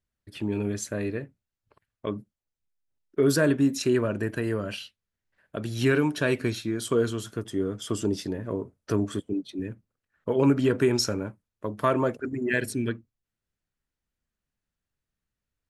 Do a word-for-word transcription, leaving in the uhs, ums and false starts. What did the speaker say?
kimyonu vesaire. Abi, özel bir şeyi var, detayı var. Abi yarım çay kaşığı soya sosu katıyor sosun içine, o tavuk sosunun içine. O- Onu bir yapayım sana. Bak parmakla bir yersin bak.